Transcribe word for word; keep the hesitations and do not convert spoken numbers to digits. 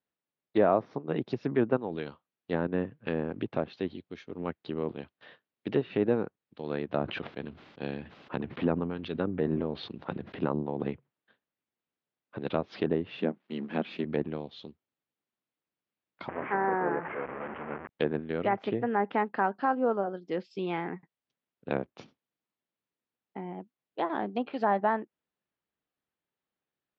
Ya, aslında ikisi birden oluyor. Yani, eee, bir taşla iki kuş vurmak gibi oluyor. Bir de şeyden dolayı daha çok benim, eee, hani, planım önceden belli olsun, hani, planlı olayım. Hani, rastgele iş yapmayayım, her şey belli olsun. Kafamda böyle Ha. yapıyorum, önceden belirliyorum ki Gerçekten erken kalkar yol alır diyorsun yani. Evet. Eee, ya, ne güzel ben